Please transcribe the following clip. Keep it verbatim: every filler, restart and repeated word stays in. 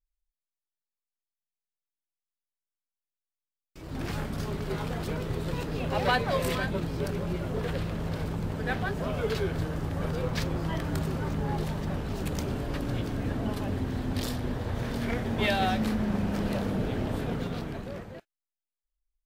Apa tu? Berapa? Ya.